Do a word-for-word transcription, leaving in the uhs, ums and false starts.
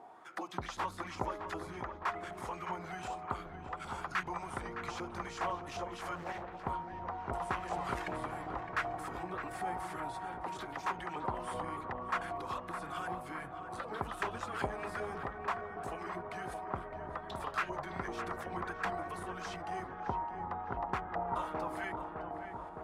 Wollte dich lassen, nicht weitersehen. Fand mein Licht. Liebe Musik, ich halte nicht an, ich hab mich verliebt. Was soll ich nach Hause sehen? Von hunderten Fake Friends, und steht im Studio mein Ausweg. Doch hab es in Heimweh. Sag mir, wo soll ich nach hinsehen? Vor mir nur Gift. Vertraue dir nicht, denn vor mir der Demon, was soll ich ihm geben? Achter Weg.